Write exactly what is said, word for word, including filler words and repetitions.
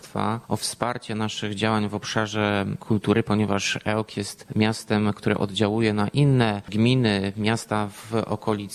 o wsparcie naszych działań w obszarze kultury, ponieważ Ełk jest miastem, które oddziałuje na inne gminy, miasta w okolicy.